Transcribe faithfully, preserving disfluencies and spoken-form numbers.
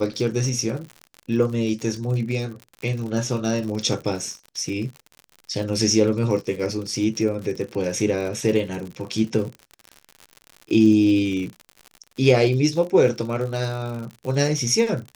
cualquier decisión, lo medites muy bien en una zona de mucha paz, ¿sí? O sea, no sé si a lo mejor tengas un sitio donde te puedas ir a serenar un poquito y, y ahí mismo poder tomar una, una decisión.